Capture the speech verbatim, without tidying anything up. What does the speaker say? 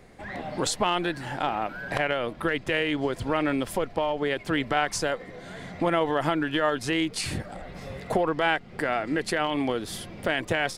Responded, uh, had a great day with running the football. We had three backs that went over one hundred yards each. Quarterback, uh, Mitch Allen, was fantastic.